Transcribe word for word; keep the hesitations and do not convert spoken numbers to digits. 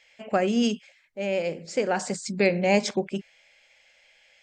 aí, é, sei lá se é cibernético, o que